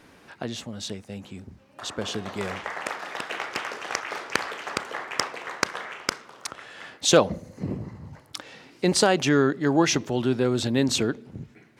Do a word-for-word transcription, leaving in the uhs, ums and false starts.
I just want to say thank you, especially to Gail. So, inside your, your worship folder, there was an insert